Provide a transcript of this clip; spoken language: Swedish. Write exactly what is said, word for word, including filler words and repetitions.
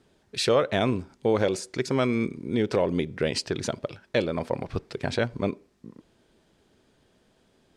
Kör en och helst liksom en neutral midrange till exempel. Eller någon form av putter kanske. Men